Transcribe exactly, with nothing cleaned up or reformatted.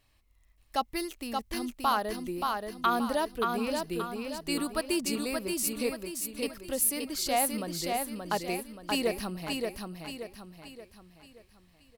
ਕਪਿਲ ਤੀਰਥਮ ਭਾਰਤ ਦੇ ਆਂਧਰਾ ਪ੍ਰਦੇਸ਼ ਦੇ ਤਿਰੂਪਤੀ ਜ਼ਿਲ੍ਹੇ ਵਿੱਚ ਸਥਿਤ ਇੱਕ ਪ੍ਰਸਿੱਧ ਸ਼ੈਵ ਮੰਦਿਰ ਅਤੇ ਤੀਰਥਮ ਹੈ।